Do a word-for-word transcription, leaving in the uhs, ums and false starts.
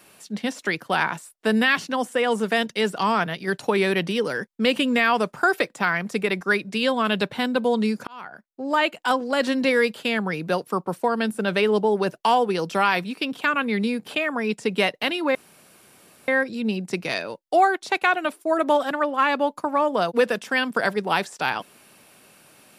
history class, the national sales event is on at your Toyota dealer, making now the perfect time to get a great deal on a dependable new car. Like a legendary Camry built for performance and available with all-wheel drive, you can count on your new Camry to get anywhere you need to go. Or check out an affordable and reliable Corolla with a trim for every lifestyle.